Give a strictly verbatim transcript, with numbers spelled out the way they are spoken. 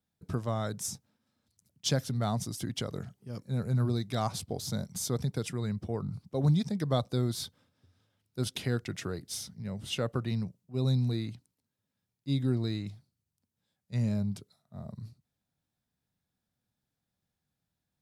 provides checks and balances to each other yep. in, a, in a really gospel sense. So I think that's really important. But when you think about those those character traits, you know, shepherding willingly, eagerly, and um,